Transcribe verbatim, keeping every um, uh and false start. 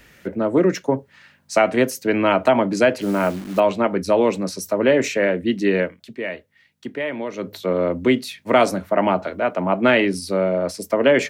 на выручку. Соответственно, там обязательно должна быть заложена составляющая в виде кей пи ай. кей пи ай может быть в разных форматах. Да? Там одна из составляющих